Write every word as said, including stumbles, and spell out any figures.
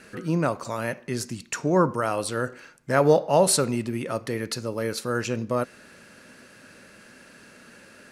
email client is the Tor browser. That will also need to be updated to the latest version, but